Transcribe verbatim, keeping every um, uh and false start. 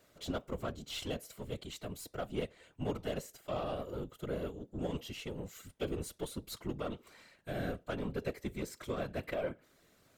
zaczyna prowadzić śledztwo w jakiejś tam sprawie morderstwa, które łączy się w pewien sposób z klubem. Panią detektyw jest Chloe Decker.